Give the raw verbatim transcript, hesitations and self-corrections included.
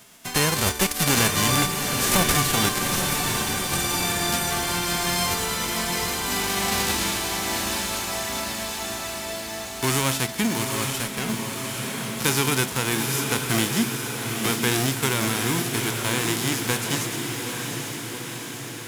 d'un texte de la Bible centré sur le Christ. Bonjour à chacune, bonjour à chacun. Très heureux d'être avec vous cet après-midi. Je m'appelle Nicolas Malou et je travaille à l'église baptiste